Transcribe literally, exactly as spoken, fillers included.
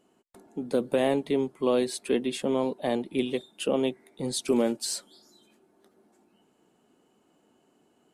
The band employs traditional and electronic instruments.